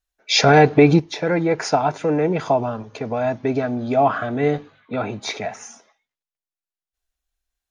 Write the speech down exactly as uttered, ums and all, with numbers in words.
شاید بگید چرا یک ساعت رو نمیخوابم که باید بگم یا همه یا هیچ کس.